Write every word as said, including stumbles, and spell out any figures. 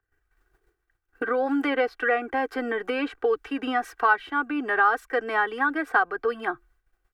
रोम दे रैस्टोरैंटै च निर्देश पोथी दियां सफारशां बी नरास करने आह्लियां गै साबत होइयां।